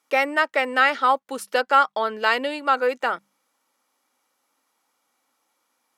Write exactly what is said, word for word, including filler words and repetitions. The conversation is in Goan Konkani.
केन्ना केन्नाय हांव पुस्तकां ऑनलायनूय मागयतां.